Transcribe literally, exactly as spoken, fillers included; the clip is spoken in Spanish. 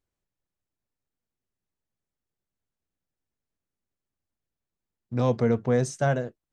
No, pero puede estar.